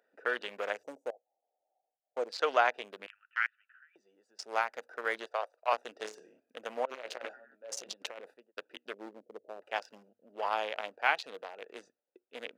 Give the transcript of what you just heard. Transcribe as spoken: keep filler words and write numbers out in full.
encouraging, but I think that what is so lacking to me, what drives me crazy, is this lack of courageous authenticity. And the more that I try to hone the message and try to figure the, the reason for the podcast and why I'm passionate about it, is and it